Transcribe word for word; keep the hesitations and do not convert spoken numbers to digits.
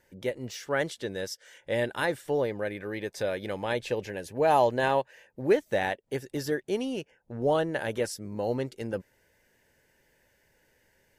get entrenched in this, and I fully am ready to read it to, you know, my children as well. Now, with that, if is there any one, I guess, moment in the